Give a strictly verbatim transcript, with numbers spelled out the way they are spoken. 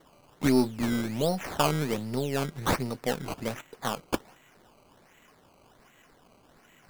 It will be more fun when no one in Singapore is left out.